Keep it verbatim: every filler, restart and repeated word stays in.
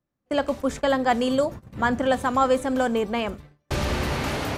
లకు పుష్కలంగా నీళ్లు, మంత్రుల సమావేశంలో నిర్ణయం.